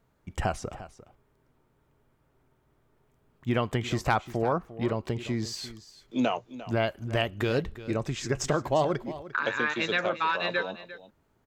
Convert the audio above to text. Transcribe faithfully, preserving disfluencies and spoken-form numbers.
Tessa. Tessa. You don't think you she's, don't top, think she's four? top four? You don't think you she's don't think she's no, no that that good? that good? You don't think she's got star quality? I think she's I, I never bought into.